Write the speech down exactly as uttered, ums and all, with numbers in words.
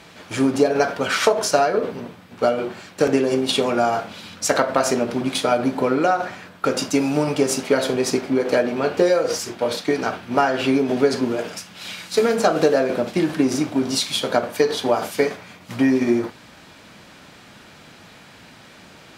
Je dis à la choc ça, pour attendre l'émission là, ça qui passe dans la production agricole là, quantité de monde qui est en situation de sécurité alimentaire, c'est parce que nous avons mal géré une mauvaise gouvernance. Semaine, ça me donne avec un pile plaisir que la discussion qu'a faite soit faite de